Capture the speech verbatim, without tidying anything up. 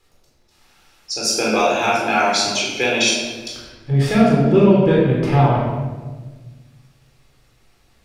So it's been about a half an hour since you finished. And he sounds a little bit metallic.